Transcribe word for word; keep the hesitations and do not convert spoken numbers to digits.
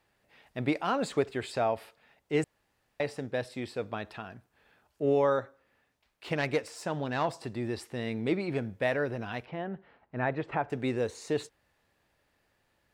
And be honest with yourself, is the highest and best use of my time? Or can I get someone else to do this thing, maybe even better than I can, and I just have to be the assistant